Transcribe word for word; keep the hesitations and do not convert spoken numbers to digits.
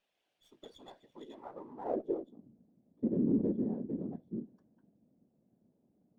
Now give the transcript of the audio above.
Su personaje fue llamado Mal Johnson, que era el nombre real de Donahue.